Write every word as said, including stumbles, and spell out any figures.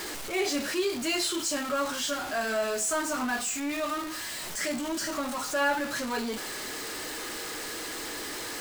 Et j'ai pris des soutiens-gorge euh, sans armature, très doux, très confortables, prévoyez.